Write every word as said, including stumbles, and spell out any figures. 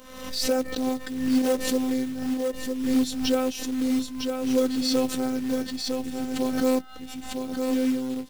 Stop talking, what to me, what to me, some Josh to me, some Josh, work yourself out, work yourself out, fuck up, if you fuck up, yeah, you